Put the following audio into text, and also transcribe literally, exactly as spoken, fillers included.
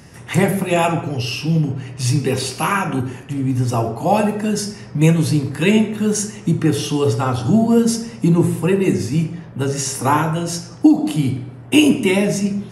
refrear o consumo desembestado de bebidas alcoólicas, menos encrencas e pessoas nas ruas e no frenesi das estradas, o que, em tese,